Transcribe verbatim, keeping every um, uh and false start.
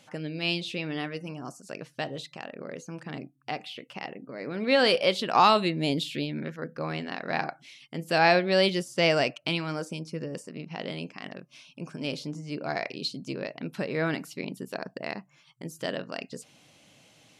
in the mainstream and everything else is like a fetish category, some kind of extra category, when really it should all be mainstream if we're going that route. And so I would really just say, like, anyone listening to this, if you've had any kind of inclination to do art, you should do it and put your own experiences out there instead of like just